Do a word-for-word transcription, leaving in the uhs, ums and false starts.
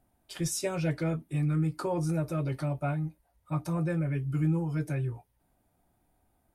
Christian Jacob est nommé coordinateur de campagne, en tandem avec Bruno Retailleau.